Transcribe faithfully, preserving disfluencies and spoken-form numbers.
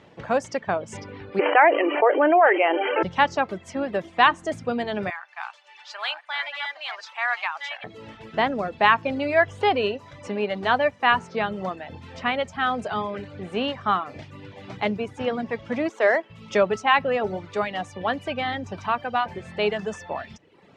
Coast to coast. We start in Portland, Oregon, to catch up with two of the fastest women in America, Shalane Flanagan and LaPera Goucher. Then we're back in New York City to meet another fast young woman, Chinatown's own Zi Hong. N B C Olympic producer Joe Battaglia will join us once again to talk about the state of the sport.